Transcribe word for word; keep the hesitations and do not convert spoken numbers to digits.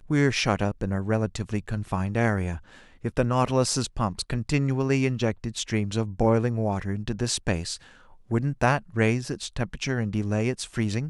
We're shut up in a relatively confined area. If the Nautilus's pumps continually injected streams of boiling water into this space, wouldn't that raise its temperature and delay its freezing?